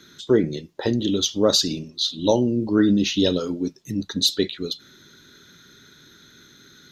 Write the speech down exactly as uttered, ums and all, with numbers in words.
Spring in pendulous racemes, long greenish yellow with inconspicuous